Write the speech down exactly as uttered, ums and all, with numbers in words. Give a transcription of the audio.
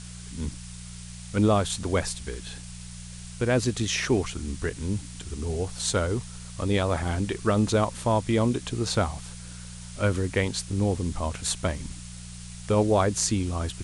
and lies to the west of it. But as it is shorter than Britain to the north, so, on the other hand, it runs out far beyond it to the south, over against the northern part of Spain, though a wide sea lies between.